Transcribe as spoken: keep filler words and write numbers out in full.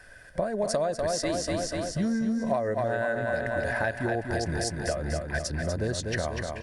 By what I perceive, you are a man that would have your business done at another's charge.